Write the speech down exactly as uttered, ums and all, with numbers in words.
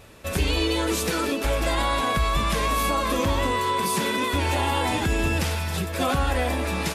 Tínhamos tudo para dar, o que é que faltou? Preciso cuidar de cora.